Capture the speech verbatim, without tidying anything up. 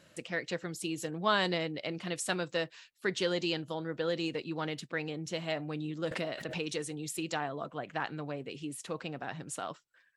the character from season one, and, and kind of some of the fragility and vulnerability that you wanted to bring into him when you look at the pages and you see dialogue like that in the way that he's talking about himself?